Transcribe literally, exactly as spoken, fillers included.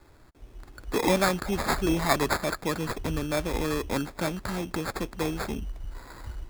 The airline previously had its headquarters in another area in Fengtai District, Beijing.